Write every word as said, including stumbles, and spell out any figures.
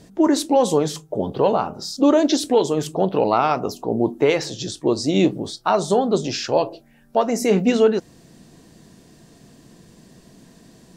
por explosões controladas. Durante explosões controladas, como testes de explosivos, as ondas de choque podem ser visualizadas